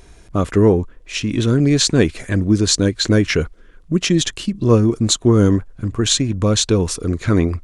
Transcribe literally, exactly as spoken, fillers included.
After all, she is only a snake, and with a snake's nature, which is to keep low and squirm and proceed by stealth and cunning.